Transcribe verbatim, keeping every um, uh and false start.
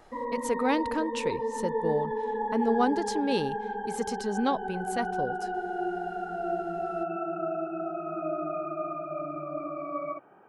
"It's a grand country," said Bourne, "and the wonder to me is that it has not been settled."